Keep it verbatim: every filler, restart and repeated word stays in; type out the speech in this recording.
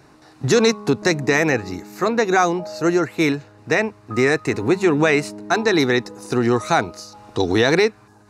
You need to take the energy from the ground through your heel, then direct it with your waist and deliver it through your hands. Do we agree?